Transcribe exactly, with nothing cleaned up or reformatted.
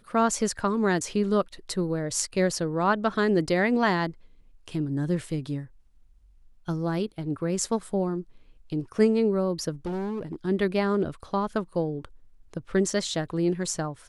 Across his comrades he looked to where, scarce a rod behind the daring lad, came another figure. A light and graceful form, in clinging robes of blue and undergown of cloth of gold, the Princess Jacqueline herself.